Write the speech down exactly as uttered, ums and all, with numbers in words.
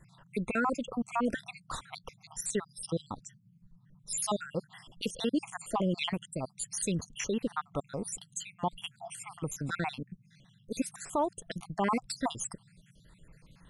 the guided unfolding in a comic series plot. So, if any of the following anecdotes seem to treat our bubbles into mocking or frivolous vein, it is the fault of the bad taste